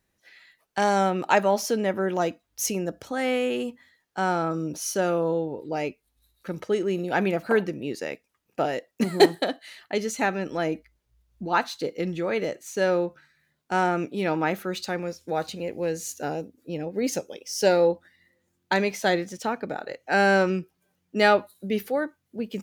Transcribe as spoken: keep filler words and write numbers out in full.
Um, I've also never, like, seen the play, um, so, like, completely new I mean, I've heard the music, but Mhm. I just haven't, like, watched it, enjoyed it, so, um, you know, my first time was watching it was, uh, you know, recently, so I'm excited to talk about it. Um, now, before we can